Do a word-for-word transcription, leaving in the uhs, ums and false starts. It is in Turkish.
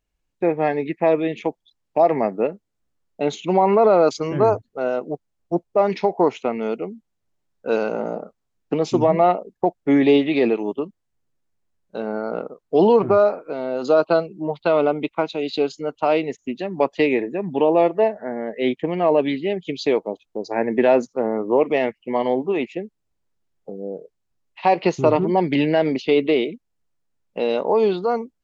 Bu sefer hani gitar beni çok sarmadı. Enstrümanlar arasında Evet. e, ut- uttan çok hoşlanıyorum. E, Tınısı Hı hı. bana çok büyüleyici gelir udun. E, Olur Evet. da e, zaten muhtemelen birkaç ay içerisinde tayin isteyeceğim. Batı'ya geleceğim. Buralarda e, eğitimini alabileceğim kimse yok açıkçası. Hani biraz e, zor bir enstrüman olduğu için e, herkes Hı hı. tarafından bilinen bir şey değil. E, o yüzden